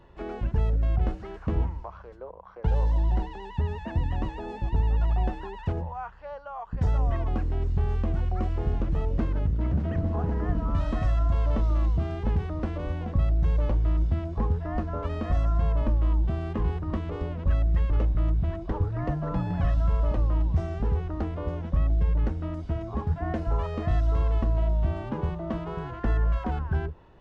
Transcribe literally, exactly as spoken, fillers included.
hello, hello. Oh, hello, hello. Oh, hello,